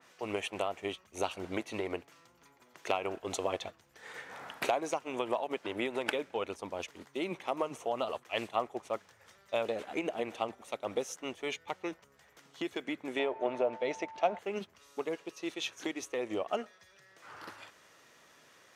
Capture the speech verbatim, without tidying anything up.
und möchten da natürlich Sachen mitnehmen. Kleidung und so weiter. Kleine Sachen wollen wir auch mitnehmen, wie unseren Geldbeutel zum Beispiel. Den kann man vorne auf einen Tankrucksack, äh, oder in einen Tankrucksack am besten natürlich packen. Hierfür bieten wir unseren Basic Tankring modellispezifisch für die Stelvio an.